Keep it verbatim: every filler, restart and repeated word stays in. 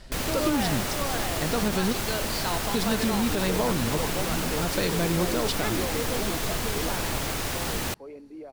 Dat doen ze niet. En dat hebben we het is natuurlijk niet alleen woningen. Want laten we even bij die hotels gaan.